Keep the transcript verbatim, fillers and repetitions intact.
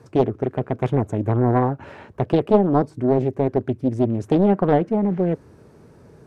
je doktorka Kateřina Cajdanová. Tak jak je moc důležité to pití v zimě? Stejně jako v létě, nebo je